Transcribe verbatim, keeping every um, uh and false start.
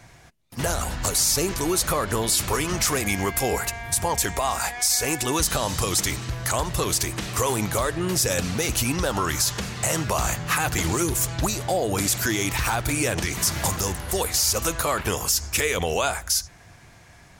Now, a Saint Louis Cardinals spring training report, sponsored by Saint Louis Composting. Composting, growing gardens and making memories. And by Happy Roof. We always create happy endings on the voice of the Cardinals, K M O X.